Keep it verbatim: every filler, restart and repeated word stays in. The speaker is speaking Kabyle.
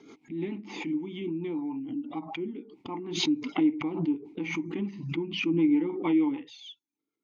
Llant tfelwiyin-nniḍen n Apple qqaren-asent iPad, acu kan teddunt s unagraw iOS.